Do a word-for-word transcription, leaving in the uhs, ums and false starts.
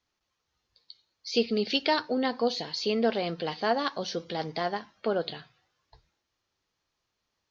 Significa una cosa siendo reemplazada o suplantada por otra.